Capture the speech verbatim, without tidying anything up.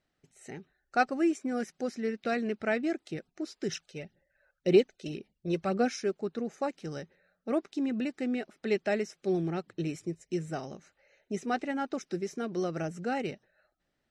Как выяснилось после ритуальной проверки, пустышки. Редкие, не погасшие к утру факелы робкими бликами вплетались в полумрак лестниц и залов. Несмотря на то, что весна была в разгаре,